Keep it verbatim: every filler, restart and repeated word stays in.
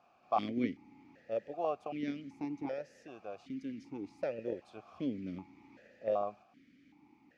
八位。呃，不过中央三加四的新政策上路之后呢，呃，